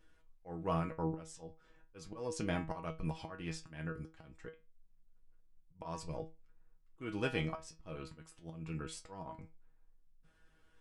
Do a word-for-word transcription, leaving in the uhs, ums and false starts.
or run, or wrestle, as well as a man brought up in the hardiest manner in the country. Boswell. Good living, I suppose, makes the Londoner strong.